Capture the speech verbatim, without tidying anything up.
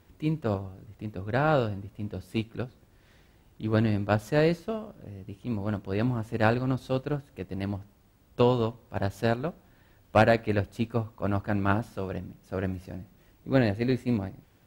distintos, distintos grados, en distintos ciclos. Y bueno, en base a eso eh, dijimos, bueno, podíamos hacer algo nosotros, que tenemos todo para hacerlo, para que los chicos conozcan más sobre, sobre Misiones. Y bueno, y así lo hicimos.